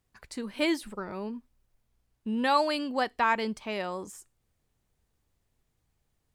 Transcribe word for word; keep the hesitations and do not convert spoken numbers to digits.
to his room, knowing what that entails.